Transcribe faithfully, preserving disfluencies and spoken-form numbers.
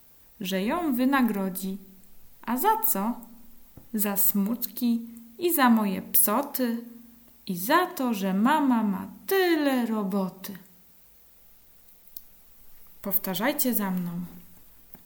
że ją wynagrodzi. A za co? Za smutki i za moje psoty i za to, że mama ma tyle roboty. Powtarzajcie za mną.